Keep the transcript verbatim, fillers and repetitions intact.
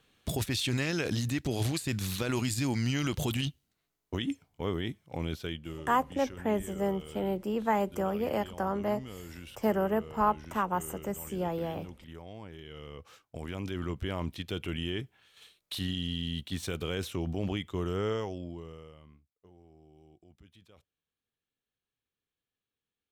professionnel, l'idée pour vous, c'est de valoriser au mieux le produit? Oui, oui, oui. On essaye de... قتل پرزیدنت کندی و ادعای اقدام به ترور پاپ توسط سی آی ای. On vient de développer un petit atelier qui qui s'adresse aux bons bricoleurs ou